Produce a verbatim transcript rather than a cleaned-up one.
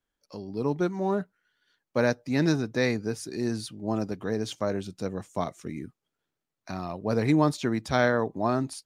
a little bit more. But at the end of the day, this is one of the greatest fighters that's ever fought for you. Uh, whether he wants to retire once,